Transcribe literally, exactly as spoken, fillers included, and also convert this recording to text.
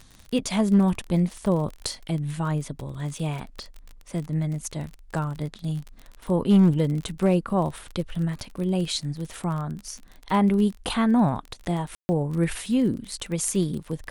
"It has not been thought advisable as yet," said the minister guardedly, "for England to break off diplomatic relations with France, and we cannot, therefore, refuse to receive with